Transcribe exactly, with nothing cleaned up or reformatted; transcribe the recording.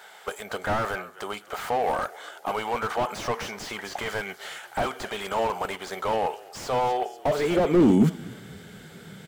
in Dungarvan the week before, and we wondered what instructions he was given out to Billy Nolan when he was in goal. So obviously he got moved.